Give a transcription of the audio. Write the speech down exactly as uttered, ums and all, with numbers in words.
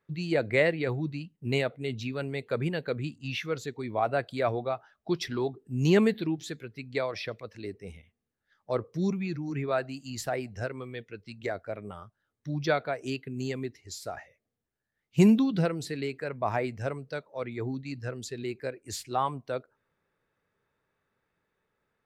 यहूदी या गैर यहूदी ने अपने जीवन में कभी ना कभी ईश्वर से कोई वादा किया होगा। कुछ लोग नियमित रूप से प्रतिज्ञा और शपथ लेते हैं, और पूर्वी रूढ़िवादी ईसाई धर्म में प्रतिज्ञा करना पूजा का एक नियमित हिस्सा है। हिंदू धर्म से लेकर बहाई धर्म तक और यहूदी धर्म से लेकर इस्लाम तक